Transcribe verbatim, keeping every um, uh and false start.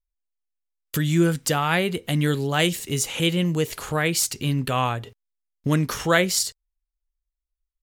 For you have died, and your life is hidden with Christ in God. When Christ